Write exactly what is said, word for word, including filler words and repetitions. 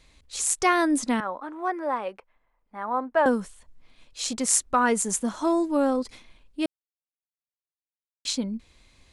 She stands now on one leg, now on both. She despises the whole world, yet